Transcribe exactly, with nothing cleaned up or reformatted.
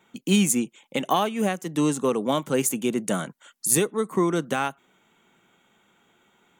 easy, and all you have to do is go to one place to get it done. ZipRecruiter dot com.